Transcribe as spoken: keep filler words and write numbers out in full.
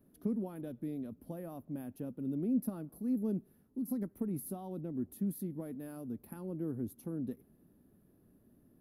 Could wind up being a playoff matchup. And in the meantime, Cleveland looks like a pretty solid number two seed right now. The calendar has turned to